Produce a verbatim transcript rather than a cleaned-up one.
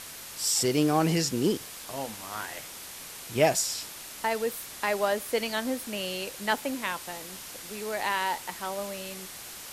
sitting on his knee. Oh, my. Yes. I was I was sitting on his knee. Nothing happened. We were at a Halloween